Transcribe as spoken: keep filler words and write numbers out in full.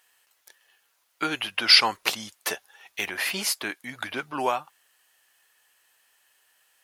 Eudes de Champleat est le fils de Hugues de Blois.